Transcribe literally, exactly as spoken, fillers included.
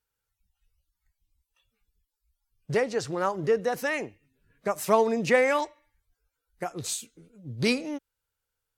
They just went out and did their thing. Got thrown in jail, got beaten.